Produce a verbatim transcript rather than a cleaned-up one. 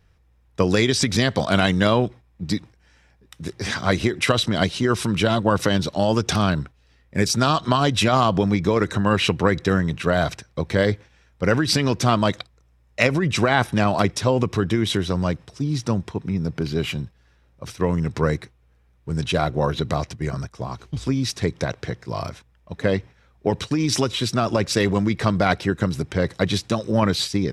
The latest example, and I know, I hear, trust me, I hear from Jaguar fans all the time, and it's not my job when we go to commercial break during a draft, okay? But every single time, like every draft now, I tell the producers, I'm like, please don't put me in the position of throwing the break when the Jaguar is about to be on the clock. Please take that pick live, okay? Or please, let's just not like say when we come back, here comes the pick. I just don't want to see it.